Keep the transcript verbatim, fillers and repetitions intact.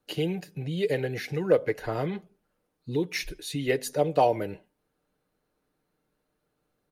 Kind nie einen Schnuller bekam, lutscht sie jetzt am Daumen.